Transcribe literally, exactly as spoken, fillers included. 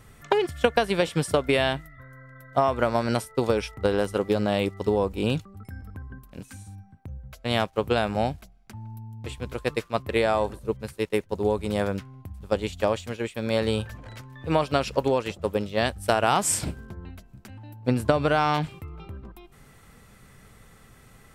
No więc przy okazji weźmy sobie... Dobra, mamy na stówę już tyle zrobionej podłogi. Więc to nie ma problemu. Weźmy trochę tych materiałów, zróbmy sobie tej podłogi, nie wiem, dwadzieścia osiem, żebyśmy mieli. I można już odłożyć to będzie zaraz. Więc dobra.